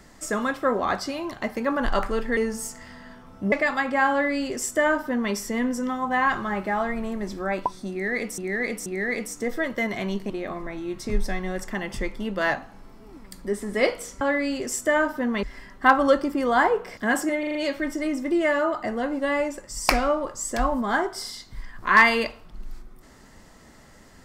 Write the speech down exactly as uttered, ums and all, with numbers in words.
so much for watching. I think I'm gonna upload hers. I got my gallery stuff and my Sims and all that. My gallery name is right here. It's here. It's here. It's different than anything on my YouTube, so I know it's kind of tricky, but this is it. Gallery stuff and my. Have a look if you like. And that's gonna be it for today's video. I love you guys so so much. I